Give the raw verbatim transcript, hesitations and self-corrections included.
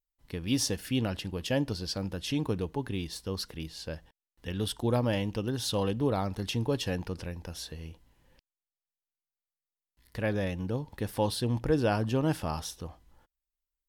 che visse fino al cinquecentosessantacinque dopo Cristo, scrisse dell'oscuramento del Sole durante il cinquecentotrentasei, credendo che fosse un presagio nefasto.